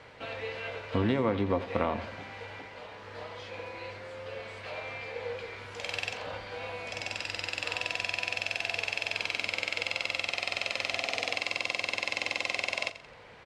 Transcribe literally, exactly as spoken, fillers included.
влево либо вправо.